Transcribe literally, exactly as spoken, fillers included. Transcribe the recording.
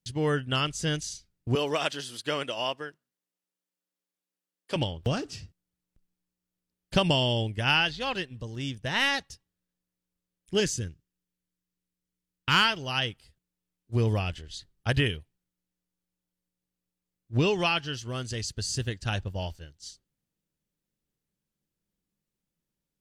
board nonsense. Will Rogers was going to Auburn. Come on. What? Come on, guys. Y'all didn't believe that. Listen, I like Will Rogers. I do. Will Rogers runs a specific type of offense.